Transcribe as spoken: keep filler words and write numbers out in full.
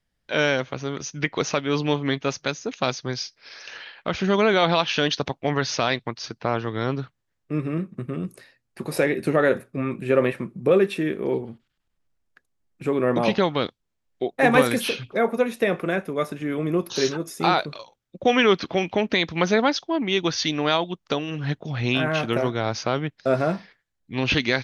É, fácil, se deco- saber os movimentos das peças é fácil, mas eu acho o jogo legal, relaxante, dá pra conversar enquanto você tá jogando. Uhum, uhum. Tu consegue, tu joga um, geralmente bullet ou jogo O que que é normal? o, bu- o, o É, mais que bullet? é o controle de tempo, né? Tu gosta de um minuto, três minutos, Ah, cinco? com um minuto, com, com tempo, mas é mais com um amigo, assim, não é algo tão recorrente Ah, de eu tá. jogar, sabe? Aham. Não cheguei a